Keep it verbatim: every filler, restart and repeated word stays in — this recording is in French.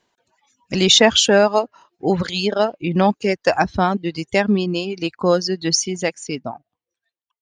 Les chercheurs ouvrirent une enquête afin de déterminer les causes de ces accidents.